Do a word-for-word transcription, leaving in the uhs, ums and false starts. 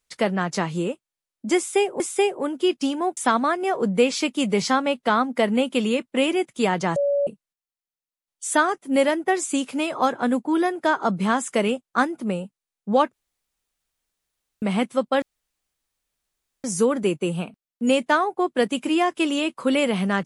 करना चाहिए, जिससे उससे उनकी टीमों सामान्य उद्देश्य की दिशा में काम करने के लिए प्रेरित किया जा सके। सात, निरंतर सीखने और अनुकूलन का अभ्यास करें। अंत में व्हाट महत्व पर जोर देते हैं। नेताओं को प्रतिक्रिया के लिए खुले रहना